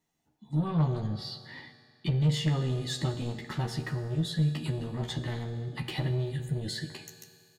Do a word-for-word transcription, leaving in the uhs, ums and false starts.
Lammers initially studied classical music in the Rotterdam Academy of Music.